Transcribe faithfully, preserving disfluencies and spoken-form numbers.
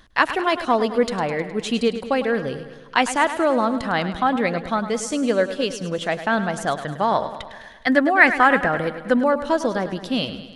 After my colleague retired, which he did quite early, I sat for a long time pondering upon this singular case in which I found myself involved, and the more I thought about it, the more puzzled I became.